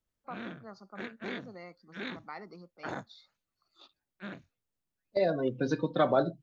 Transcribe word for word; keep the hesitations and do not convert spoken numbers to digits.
Na sua própria empresa, né? Que você trabalha de repente. É, na empresa que eu trabalho